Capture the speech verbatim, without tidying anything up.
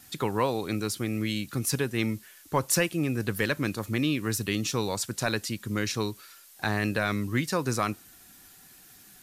critical role in this when we consider them partaking in the development of many residential, hospitality, commercial, and um, retail design